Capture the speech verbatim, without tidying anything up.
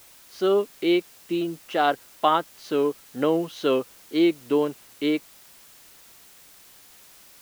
स एक तीन चार पांच स णव स एक दोन एक